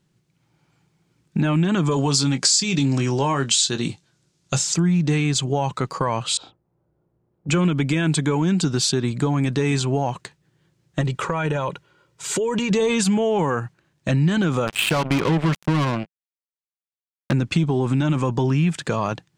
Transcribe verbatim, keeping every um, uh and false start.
Now Nineveh was an exceedingly large city, a three days' walk across. Jonah began to go into the city, going a day's walk, and he cried out, Forty days more, and Nineveh shall be overthrown. And the people of Nineveh believed God,